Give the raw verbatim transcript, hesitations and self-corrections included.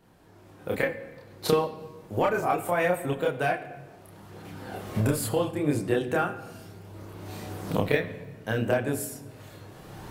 Okay, so what is alpha f? Look at that. This whole thing is delta, okay, and that is